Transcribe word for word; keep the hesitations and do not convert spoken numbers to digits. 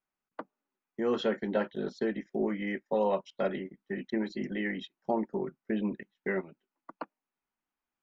He also conducted a thirty-four year follow-up study to Timothy Leary's Concord prison experiment.